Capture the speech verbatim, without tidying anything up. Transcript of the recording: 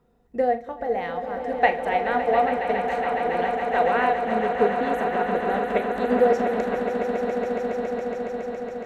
เดินเข้าไปแล้วค่ะ คือแปลกใจมาก เพราะว่ามันเป็นเขานะ แต่ว่ามันมีพื้นที่สำหรับเหมือนว่า trekking ด้วย ใช่ไหมคะ